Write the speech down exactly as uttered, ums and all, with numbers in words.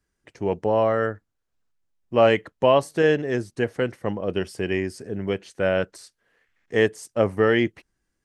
to a bar. Like, Boston is different from other cities in which that it's a very